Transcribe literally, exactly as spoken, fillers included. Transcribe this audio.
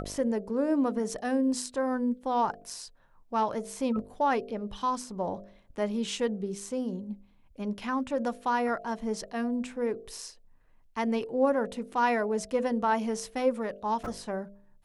in the gloom of his own stern thoughts, while it seemed quite impossible that he should be seen, encountered the fire of his own troops, and the order to fire was given by his favorite officer,